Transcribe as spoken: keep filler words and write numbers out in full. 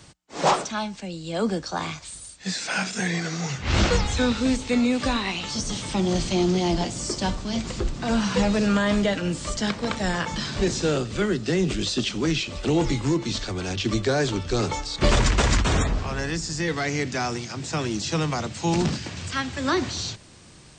It's time for yoga class. It's five thirty in the morning. So who's the new guy? Just a friend of the family I got stuck with. Oh, I wouldn't mind getting stuck with that. It's a very dangerous situation. And it won't be groupies coming at you, it'll be guys with guns. Oh, now this is it right here, Dolly. I'm telling you, chilling by the pool. Time for lunch.